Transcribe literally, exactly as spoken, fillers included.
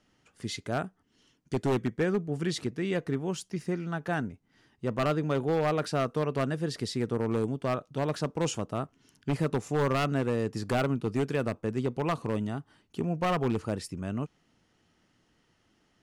φυσικά και του επίπεδου που βρίσκεται ή ακριβώς τι θέλει να κάνει. Για παράδειγμα, εγώ άλλαξα, τώρα το ανέφερες και εσύ για το ρολόι μου, το, το άλλαξα πρόσφατα. Είχα το Forerunner της Garmin το δύο τριάντα πέντε για πολλά χρόνια και ήμουν πάρα πολύ ευχαριστημένος.